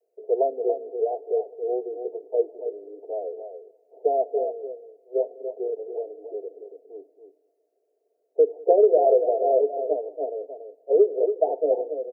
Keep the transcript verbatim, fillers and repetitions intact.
It's a London access to all these different places in the U K. Starting what he did and when he did it. So it started out as a originally fascinating